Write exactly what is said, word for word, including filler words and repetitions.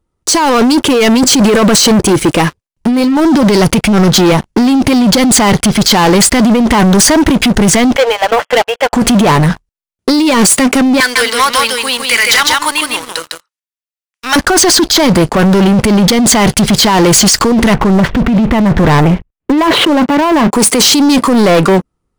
Ciao amiche e amici di Roba Scientifica. Nel mondo della tecnologia, l'intelligenza artificiale sta diventando sempre più presente nella nostra vita quotidiana. L'I A sta cambiando il modo in cui interagiamo con il mondo. Ma cosa succede quando l'intelligenza artificiale si scontra con la stupidità naturale? Lascio la parola a queste scimmie con l'ego.